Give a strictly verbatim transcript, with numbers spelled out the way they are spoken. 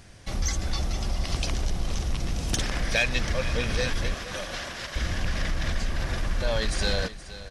Daniel, no, no, it's uh.